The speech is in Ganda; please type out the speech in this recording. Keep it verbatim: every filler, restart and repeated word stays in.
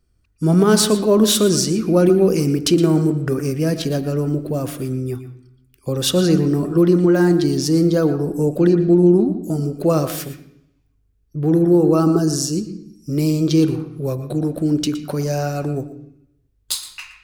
Mu maaso g'olusozi waliwo emiti n'omuddo ebya kiragala omukwafu ennyo. Olusozi luno luli mu langi ez'enjawulo okuli bbululu omukwafu, bbululu ow'amazzi n'enjeru waggulu ku ntikko yaalwo.